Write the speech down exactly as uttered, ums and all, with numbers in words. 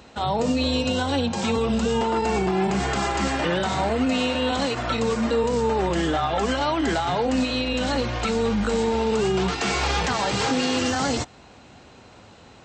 เรามีไลค์อยู่ดูเรามีไลค์อยู่ดูเราเราเรามีไลค์อยู่ดูเรามีไลค์